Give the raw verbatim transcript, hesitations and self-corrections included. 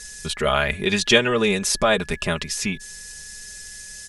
was dry. It is generally in spite of the county seat.